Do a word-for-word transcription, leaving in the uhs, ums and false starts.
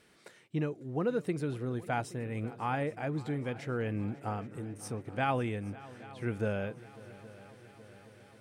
You know, one of the things that was really fascinating, I, I was doing venture in um, in Silicon Valley and sort of the